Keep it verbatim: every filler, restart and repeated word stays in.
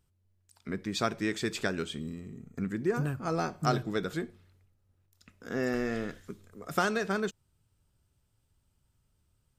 με τις αρ τι εξ έτσι κι αλλιώς η Nvidia, ναι. αλλά άλλη ναι. κουβέντα αυτή. Ε, θα είναι, θα είναι